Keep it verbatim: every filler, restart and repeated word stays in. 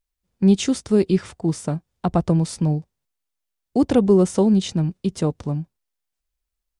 не чувствуя их вкуса, а потом уснул. Утро было солнечным и теплым.